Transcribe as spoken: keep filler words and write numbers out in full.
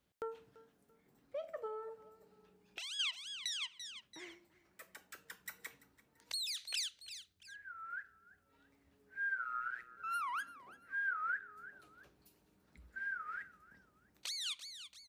Peekaboo.